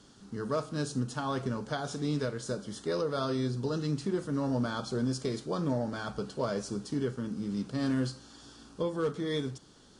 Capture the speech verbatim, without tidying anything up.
your roughness, metallic, and opacity that are set through scalar values, blending two different normal maps, or in this case one normal map but twice with two different U V panners over a period of